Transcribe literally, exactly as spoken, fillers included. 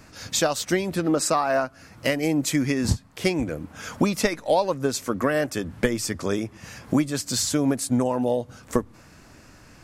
shall stream to the Messiah and into his kingdom. We take all of this for granted, basically. We just assume it's normal for